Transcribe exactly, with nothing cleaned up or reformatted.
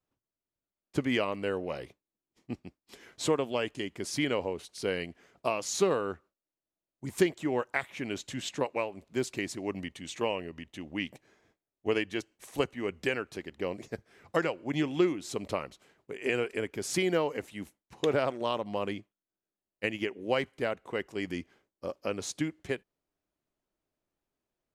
to be on their way. Sort of like a casino host saying, uh, sir, we think your action is too strong. Well, in this case, it wouldn't be too strong. It would be too weak. Where they just flip you a dinner ticket going. Or no, when you lose sometimes. In a, in a casino, if you've put out a lot of money and you get wiped out quickly, the uh, an astute pit